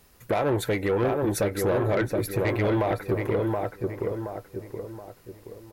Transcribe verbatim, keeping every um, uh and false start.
Planungsregion in Sachsen-Anhalt ist die Region Magdeburg.